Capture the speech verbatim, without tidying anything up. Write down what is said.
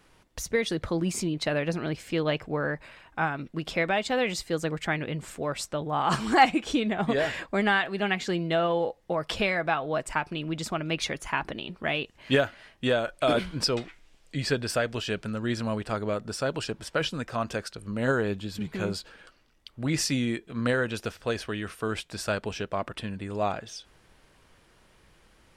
spiritually policing each other. It doesn't really feel like we're um we care about each other. It just feels like we're trying to enforce the law. Like, you know, yeah. we're not we don't actually know or care about what's happening. We just want to make sure it's happening, right? Yeah. Yeah. Uh, and so you said discipleship, and the reason why we talk about discipleship, especially in the context of marriage, is because mm-hmm. we see marriage as the place where your first discipleship opportunity lies.